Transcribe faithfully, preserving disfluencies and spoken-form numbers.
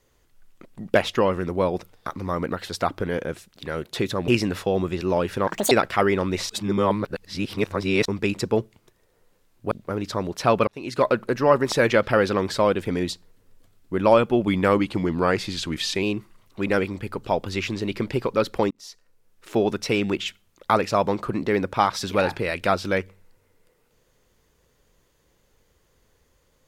best driver in the world at the moment, Max Verstappen, of you know two-time. He's in the form of his life, and I can see that carrying on this year unbeatable. Only time will tell, but I think he's got a, a driver in Sergio Perez alongside of him who's reliable. We know he can win races, as we've seen. We know he can pick up pole positions, and he can pick up those points for the team, which Alex Albon couldn't do in the past, as yeah. well as Pierre Gasly.